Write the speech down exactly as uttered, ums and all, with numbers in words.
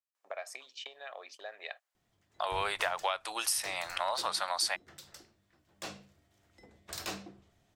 Brasil, China o Islandia. Uy, de agua dulce, ¿no? O sea, no sé.